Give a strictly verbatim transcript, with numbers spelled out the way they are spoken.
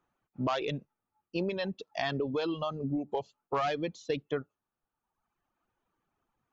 by an eminent and well-known group of private sector